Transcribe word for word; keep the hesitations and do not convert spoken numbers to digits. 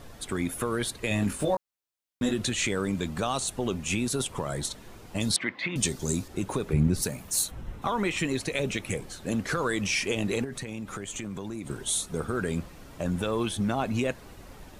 First and foremost committed to sharing the gospel of Jesus Christ and strategically equipping the saints. Our mission is to educate, encourage, and entertain Christian believers, the hurting, and those not yet